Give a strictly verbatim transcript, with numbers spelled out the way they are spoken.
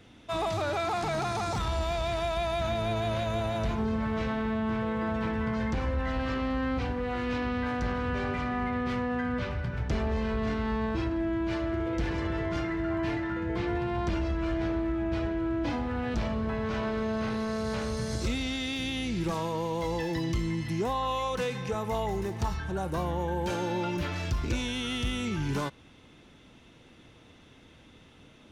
جوان پهلوان ایران.